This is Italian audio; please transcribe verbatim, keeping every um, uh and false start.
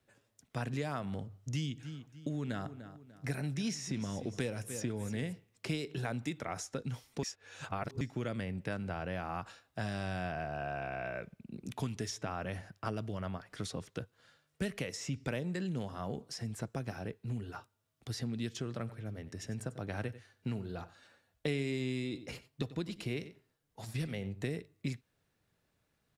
parliamo di una grandissima operazione che l'antitrust non può sicuramente andare a eh, contestare alla buona Microsoft, perché si prende il know-how senza pagare nulla, possiamo dircelo tranquillamente, senza pagare nulla. E, e dopodiché ovviamente il